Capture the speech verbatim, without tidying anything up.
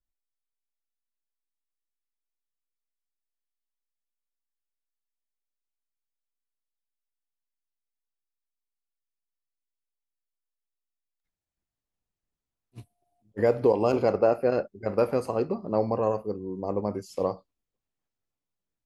بجد والله الغردقه فيها الغردقه فيها صعيده، انا اول مره اعرف المعلومه دي الصراحه.